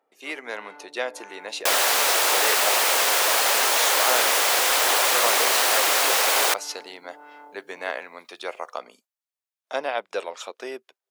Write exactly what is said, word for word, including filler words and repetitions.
كثير من المنتجات اللي نشأت السؤال ترى ليش هذه هي الطريقة السليمة لبناء المنتج الرقمي؟ أنا عبد الله الخطيب،